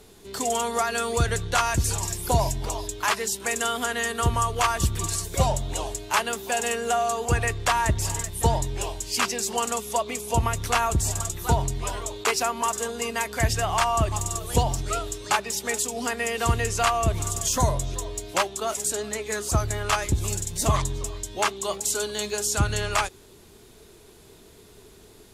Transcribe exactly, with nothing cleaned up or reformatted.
Cool, I'm riding with the thoughts. Fuck, I just spent a hundred on my watch piece. Fuck, I done fell in love with the thoughts. Fuck, she just wanna fuck me for my clouds. Fuck, bitch, I'm off the lean, I crashed the Audi. Fuck, I just spent two hundred on this Audi. Truck, woke up to niggas talking like me. Talk, woke up to niggas sounding like